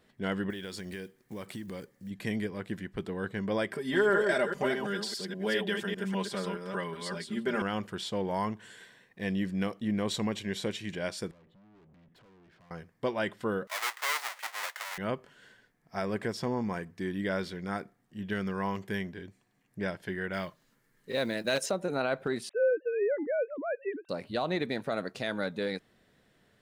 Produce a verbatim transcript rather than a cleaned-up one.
you know, everybody doesn't get lucky, but you can get lucky if you put the work in. But like you're at a point where it's like way different than most other pros. Like you've been around for so long, and you've know you know so much, and you're such a huge asset. Like, you would be totally fine. But like for other pros and people that coming up, I look at some of them like, dude, you guys are not. You're doing the wrong thing, dude. You gotta figure it out. Yeah, man, that's something that I preach to the young guys on my team. It's like y'all need to be in front of a camera doing